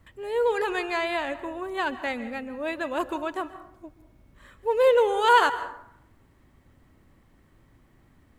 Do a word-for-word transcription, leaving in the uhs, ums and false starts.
แล้วกูทำยังไงอ่ะกูก็อยากแต่งกันเว้ยแต่ว่ากูก็ทำกูไม่รู้อ่ะ